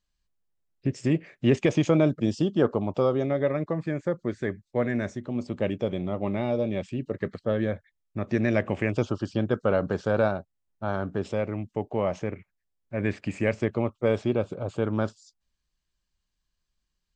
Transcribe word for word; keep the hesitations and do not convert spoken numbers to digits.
Sí, sí, sí. Y es que así son al principio, como todavía no agarran confianza, pues se ponen así como su carita de no hago nada ni así, porque pues todavía no tienen la confianza suficiente para empezar a, a empezar un poco a hacer, a desquiciarse, ¿cómo te puedo decir? A, a hacer más.